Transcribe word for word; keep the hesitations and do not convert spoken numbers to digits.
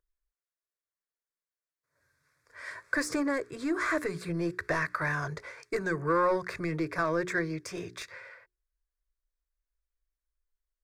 Christina, you have a unique background in the rural community college where you teach.